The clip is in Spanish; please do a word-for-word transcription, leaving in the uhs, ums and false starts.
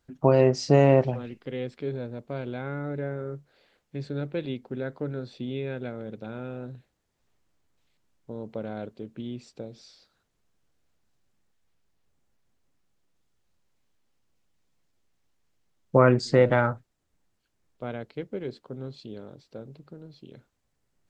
Puede ser. ¿Cuál crees que es esa palabra? Es una película conocida, la verdad, como para darte pistas. ¿Cuál No, será? ¿para qué? Pero es conocida, bastante conocida.